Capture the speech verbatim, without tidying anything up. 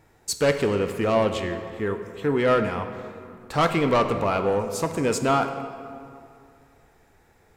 speculative theology here. Here we are now, talking about the Bible, something that's not